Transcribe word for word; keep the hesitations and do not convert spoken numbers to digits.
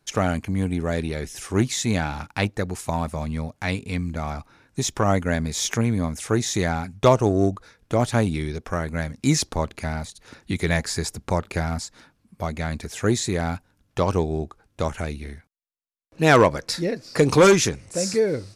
Australian Community Radio three C R eight five five on your A M dial. This program is streaming on three c r dot org dot a u. The program is podcast. You can access the podcast by going to three c r dot org dot a u. Now, Robert. Yes. Conclusions. Thank you.